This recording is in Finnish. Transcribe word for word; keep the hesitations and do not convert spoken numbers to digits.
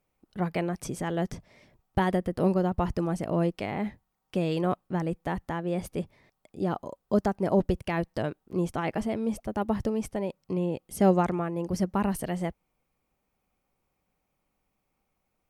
rakennat sisällöt, päätät, että onko tapahtuma se oikea keino välittää tämä viesti, ja otat ne opit käyttöön niistä aikaisemmista tapahtumista, niin, niin se on varmaan niin kuin se paras resepti